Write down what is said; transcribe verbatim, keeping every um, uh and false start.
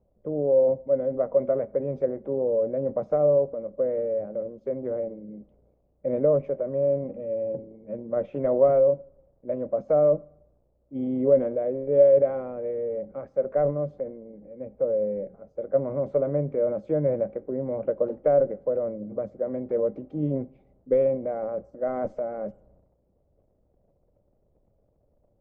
Tuvo, bueno, él va a contar la experiencia que tuvo el año pasado cuando fue a los incendios en, en El Hoyo también, en, en Mallín Ahogado el año pasado. Y bueno, la idea era de acercarnos en, en esto de acercarnos no solamente a donaciones de las que pudimos recolectar, que fueron básicamente botiquín, vendas, gasas,